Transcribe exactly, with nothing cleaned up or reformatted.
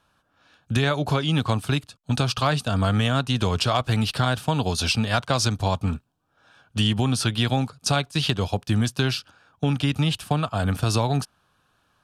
Der Ukraine-Konflikt unterstreicht einmal mehr die deutsche Abhängigkeit von russischen Erdgasimporten. Die Bundesregierung zeigt sich jedoch optimistisch und geht nicht von einem Versorgungs